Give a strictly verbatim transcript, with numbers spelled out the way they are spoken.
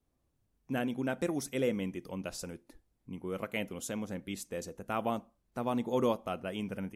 nämä, niin kuin, nämä peruselementit on tässä nyt niin kuin rakentunut semmoiseen pisteeseen, että tämä vaan, tämä vaan niin kuin odottaa tätä internetin